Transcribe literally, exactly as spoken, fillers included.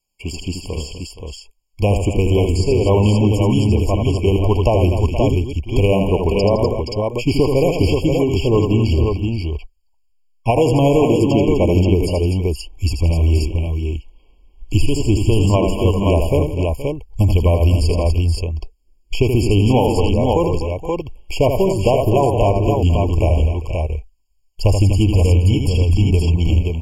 Iisus Hristos, Hristos. Dar superiorii săi erau nemulțumiți de faptul că el purta vechituri, trăia într-o cocioabă și își oferea câștigul celor din jur. Arăți mai rău decât cei pe care îi înveți, îi spuneau ei. Iisus Hristos nu ar fi la fel? Întreba Vincent. Șefii săi nu au fost de acord și a fost dat la o tablă din lucrare. S-a simțit rănit de mânie.